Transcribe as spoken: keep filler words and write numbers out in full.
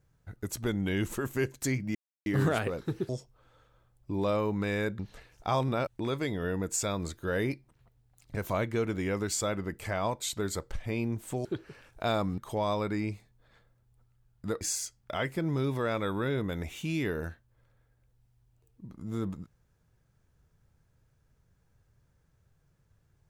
It's been new for fifteen years, right. But low, mid. I'll know living room. It sounds great. If I go to the other side of the couch, there's a painful um, quality. I can move around a room and hear the